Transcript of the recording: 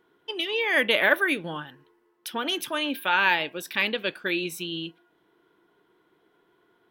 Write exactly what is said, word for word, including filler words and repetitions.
Happy New Year to everyone. twenty twenty-five was kind of a crazy